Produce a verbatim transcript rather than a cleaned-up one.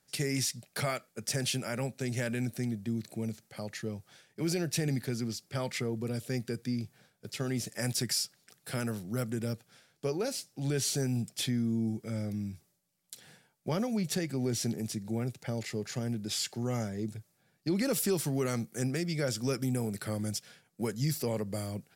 case caught attention. I don't think had anything to do with Gwyneth Paltrow. It was entertaining because it was Paltrow, but I think that the attorney's antics kind of revved it up. But let's listen to, um, why don't we take a listen into Gwyneth Paltrow trying to describe, you'll get a feel for what I'm, and maybe you guys let me know in the comments what you thought about